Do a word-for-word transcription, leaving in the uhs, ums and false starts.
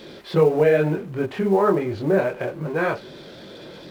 So when the two armies met at Manassas,